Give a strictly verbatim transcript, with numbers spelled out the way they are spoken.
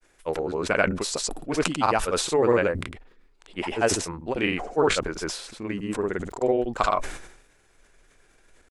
fellows and puts whiskey off a sore leg. He has some bloody horse up his sleeve for the gold cup.